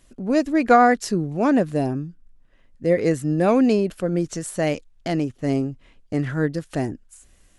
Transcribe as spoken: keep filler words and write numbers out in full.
With regard to one of them, there is no need for me to say anything in her defense.